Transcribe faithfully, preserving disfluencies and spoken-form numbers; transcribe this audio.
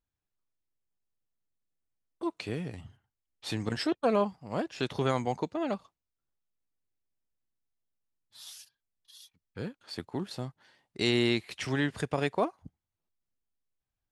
Ok. C'est une bonne chose alors. Ouais, tu as trouvé un bon copain alors. S- Super, c'est cool ça. Et que tu voulais lui préparer quoi?